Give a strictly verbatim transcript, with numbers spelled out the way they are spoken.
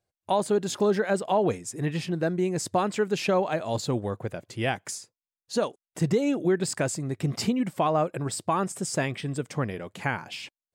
Also, a disclosure as always, in addition to them being a sponsor of the show, I also work with F T X. So, today we're discussing the continued fallout and response to sanctions of Tornado Cash.